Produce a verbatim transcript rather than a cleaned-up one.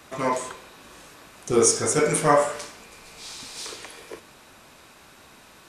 Knopf, das Kassettenfach,